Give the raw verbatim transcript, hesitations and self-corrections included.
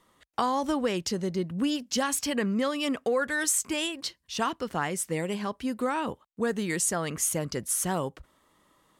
all the way to the did we just hit a million orders stage? Shopify's there to help you grow. Whether you're selling scented soap